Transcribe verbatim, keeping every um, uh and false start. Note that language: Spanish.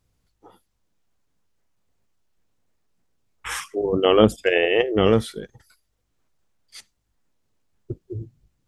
Uh, no lo sé, no lo sé.